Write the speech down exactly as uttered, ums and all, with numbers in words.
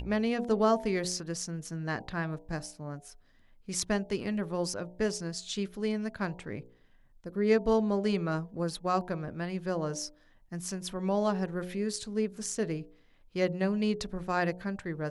many of the wealthier citizens in that time of pestilence. He spent the intervals of business chiefly in the country. The agreeable Melema was welcome at many villas, and since Romola had refused to leave the city, he had no need to provide a country residence.